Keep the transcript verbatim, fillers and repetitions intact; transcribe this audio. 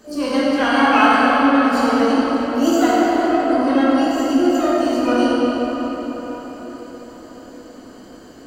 చేయడం చాలా బాధగా ఉన్న విషయమని ఈ ముఖ్యమంత్రి సీరియస్గా తీసుకొని